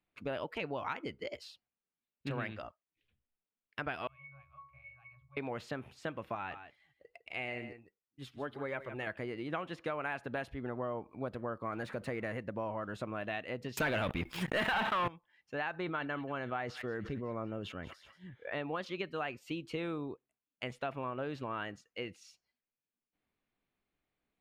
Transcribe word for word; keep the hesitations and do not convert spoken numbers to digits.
Could be like, okay, well, I did this to mm-hmm. rank up. I'm like, oh, okay, like it's way more sim- simplified, and just work your way up from there. Because you don't just go and ask the best people in the world what to work on. They're just gonna tell you to hit the ball harder or something like that. It just, it's not gonna help you. um, so that'd be my number one advice for people along those ranks. And once you get to like C two and stuff along those lines, it's